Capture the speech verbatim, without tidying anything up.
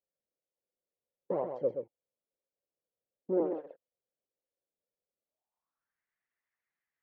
pace, minuto.